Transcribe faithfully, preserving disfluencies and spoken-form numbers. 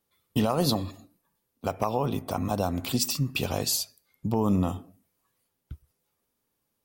Il a raison ! La parole est à Madame Christine Pires Beaune.